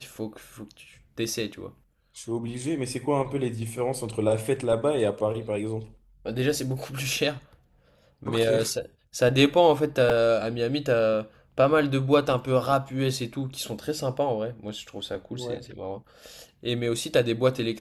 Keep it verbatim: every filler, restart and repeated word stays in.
il faut que, faut que tu t'essaies, tu vois. Je suis obligé, mais c'est quoi un peu les différences entre la fête là-bas et à Paris, par exemple? Bah, déjà, c'est beaucoup plus cher, mais euh, Ok. ça, ça dépend. En fait, t'as- à Miami, t'as pas mal de boîtes un peu rap U S et tout qui sont très sympas en vrai. Moi, je trouve ça cool, c'est Ouais. c'est marrant. Et mais aussi, t'as des boîtes électroniques.